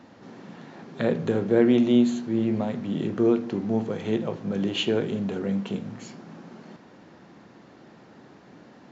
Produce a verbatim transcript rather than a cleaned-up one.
at the very least we might be able to move ahead of Malaysia in the rankings